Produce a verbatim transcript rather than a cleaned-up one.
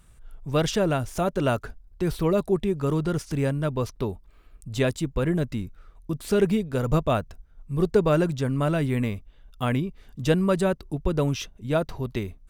वर्षाला सात लाख ते सोळा कोटी गरोदर स्त्रियांना बसतो, ज्याची परिणती उत्सर्गी गर्भपात, मृत बालक जन्माला येणे आणि जन्मजात उपदंश यात होते.